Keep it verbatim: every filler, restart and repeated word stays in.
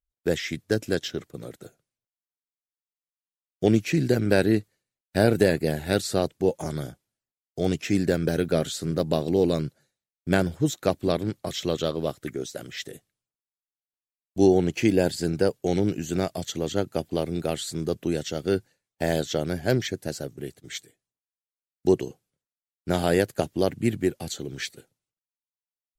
və şiddətlə çırpınırdı. on iki ildən bəri hər dəqiqə, hər saat bu anı, on iki ildən bəri qarşısında bağlı olan mənhuz qapıların açılacağı vaxtı gözləmişdi. Bu on iki il ərzində onun üzünə açılacaq qapıların qarşısında duyacağı həyəcanı həmişə təsəvvür etmişdi. Budur, nəhayət qapılar bir-bir açılmışdı.